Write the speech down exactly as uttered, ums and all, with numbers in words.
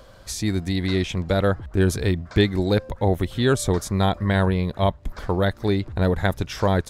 See the deviation better. There's a big lip over here, so it's not marrying up correctly, and I would have to try